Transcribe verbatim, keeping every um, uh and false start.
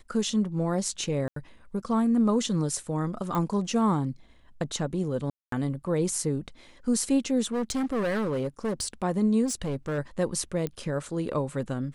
cushioned Morris chair reclined the motionless form of Uncle John, a chubby little man in a gray suit, whose features were temporarily eclipsed by the newspaper that was spread carefully over them.